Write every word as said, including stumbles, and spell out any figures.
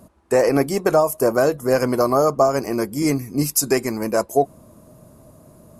Der Energiebedarf der Welt wäre mit erneuerbaren Energien nicht zu decken, wenn der Pro